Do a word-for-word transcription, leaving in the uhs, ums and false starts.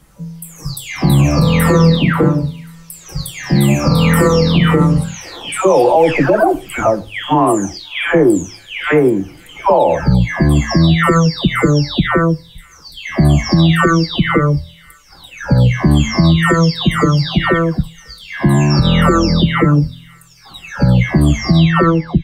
So all together, count one, two, three, four.